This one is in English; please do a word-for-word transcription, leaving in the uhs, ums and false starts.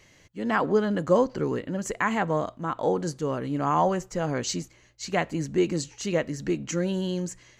you're not willing to go through it. And I'm saying, I have a my oldest daughter. You know, I always tell her she's she got these biggest she got these big dreams.